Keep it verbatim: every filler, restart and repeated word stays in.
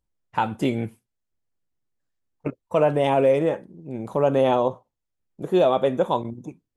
ถามจริงคนคนละแนวเลยเนี่ยอืมคนละแนวคือออกมาเป็นเจ้าของ